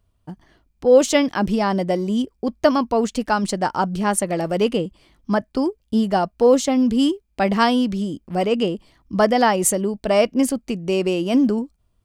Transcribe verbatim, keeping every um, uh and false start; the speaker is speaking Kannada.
ಪೋಷಣ್ ಅಭಿಯಾನದಲ್ಲಿ ಉತ್ತಮ ಪೌಷ್ಟಿಕಾಂಶದ ಅಭ್ಯಾಸಗಳವರೆಗೆ ಮತ್ತು ಈಗ ಪೋಷಣ್ ಭಿ ಪಢಾಯಿ ಭಿ ವರೆಗೆ ಬದಲಾಯಿಸಲು ಪ್ರಯತ್ನಿಸುತ್ತಿದ್ದೇವೆ ಎಂದು